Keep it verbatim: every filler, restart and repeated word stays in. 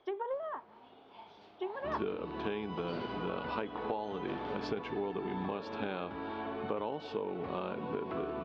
To obtain the, the high quality essential oil that we must have, but also uh, the, the